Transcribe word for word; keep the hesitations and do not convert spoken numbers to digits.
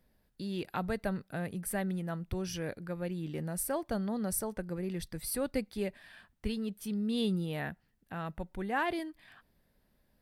И об этом экзамене нам тоже говорили на селта, но на селта говорили, что все-таки Тринити менее популярен,